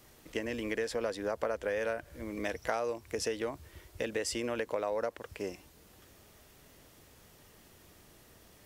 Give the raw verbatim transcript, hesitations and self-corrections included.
tiene el ingreso a la ciudad para traer un mercado, qué sé yo, el vecino le colabora porque